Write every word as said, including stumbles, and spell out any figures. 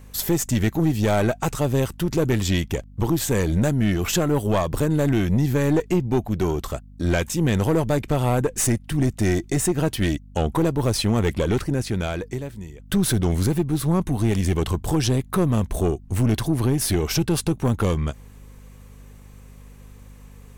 festive et conviviale à travers toute la Belgique. Bruxelles, Namur, Charleroi, Braine-l'Alleud, Nivelles et beaucoup d'autres. La Timen Roller Bike Parade, c'est tout l'été et c'est gratuit, en collaboration avec la Loterie Nationale et l'Avenir. Tout ce dont vous avez besoin pour réaliser votre projet comme un pro, vous le trouverez sur shutterstock point com.